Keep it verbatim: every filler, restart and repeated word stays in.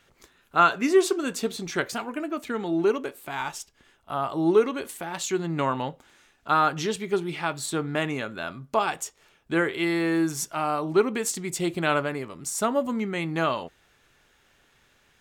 Uh, these are some of the tips and tricks. Now, we're going to go through them a little bit fast, uh, a little bit faster than normal, uh, just because we have so many of them. But there is uh, little bits to be taken out of any of them. Some of them you may know.